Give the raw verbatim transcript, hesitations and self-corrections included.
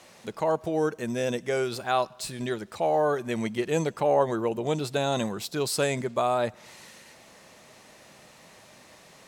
the carport, and then it goes out to near the car, and then we get in the car and we roll the windows down and we're still saying goodbye.